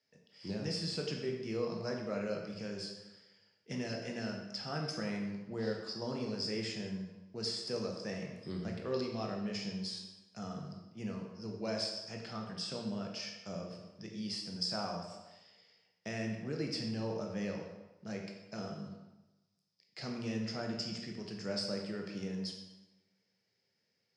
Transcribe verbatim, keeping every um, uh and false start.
Yeah. And this is such a big deal. I'm glad you brought it up, because in a in a time frame where colonialization was still a thing, mm-hmm. like early modern missions, um, you know, the West had conquered so much of the East and the South, and really to no avail. Like um, coming in, trying to teach people to dress like Europeans,